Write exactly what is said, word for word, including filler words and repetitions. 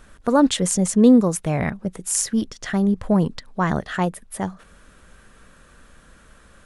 Voluptuousness mingles there with its sweet, tiny point while it hides itself.